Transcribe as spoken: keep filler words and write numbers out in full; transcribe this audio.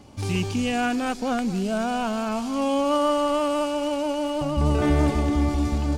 Sikia nakwambia, oh.